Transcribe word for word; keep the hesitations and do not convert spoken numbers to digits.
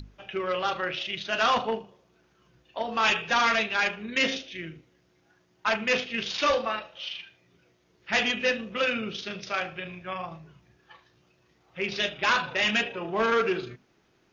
To her lover, she said, oh, oh, my darling, I've missed you. I've missed you so much. Have you been blue since I've been gone? He said, God damn it, the word is